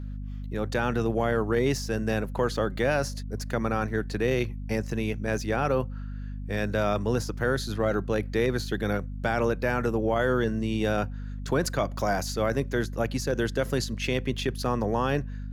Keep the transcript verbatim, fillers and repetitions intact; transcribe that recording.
you know, down to the wire race. And then, of course, our guest that's coming on here today, Anthony Mazziato, and uh, Melissa Paris' rider, Blake Davis, are going to battle it down to the wire in the uh, Twins Cup class. So I think there's, like you said, there's definitely some championships on the line.